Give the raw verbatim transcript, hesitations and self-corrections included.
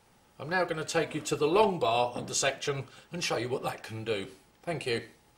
I'm now going to take you to the long bar of the section and show you what that can do. Thank you.